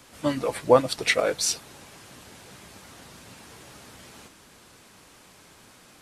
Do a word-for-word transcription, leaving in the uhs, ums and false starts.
And of one of the tribes.